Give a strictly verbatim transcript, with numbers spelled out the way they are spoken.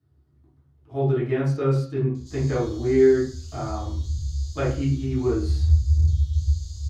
hold it against us, didn't think that was weird. Um, like he, he was